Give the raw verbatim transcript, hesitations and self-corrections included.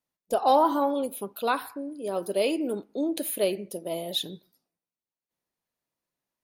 De ôfhanneling fan klachten jout reden om ûntefreden te wêzen.